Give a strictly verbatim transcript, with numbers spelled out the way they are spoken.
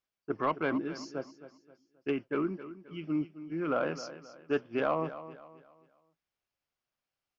The problem is that they don't even realize that they are